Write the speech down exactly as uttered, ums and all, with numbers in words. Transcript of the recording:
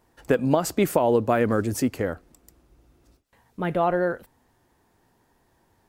that must be followed by emergency care. My daughter